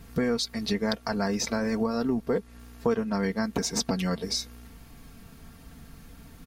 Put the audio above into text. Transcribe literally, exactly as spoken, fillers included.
Los primeros europeos en llegar a la isla de Guadalupe fueron navegantes españoles.